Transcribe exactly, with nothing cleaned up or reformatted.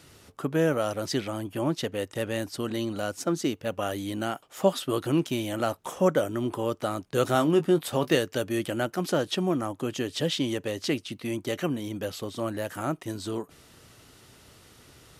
Kubera Ransi Rangyong Chepe Teben Zuling La Tsamsi Pepa Yina Volkswagen Ki La Koda Numko Tang Deka Ngupin Tsokde Tabu Jana Kamsa Chimu Na Goju Chashin Yepe Chek Jitun Gekam Ni Imbe Sozon Lekan Tinzur